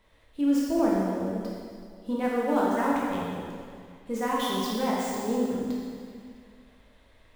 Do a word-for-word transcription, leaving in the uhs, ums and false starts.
He was born in England. He never was out of England. His ashes rest in England.